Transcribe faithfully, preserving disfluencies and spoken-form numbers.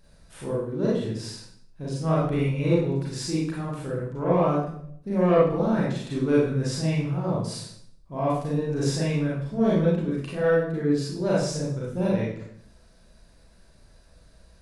For religious, as not being able to seek comfort abroad, they are obliged to live in the same house, often in the same employment with characters less sympathetic.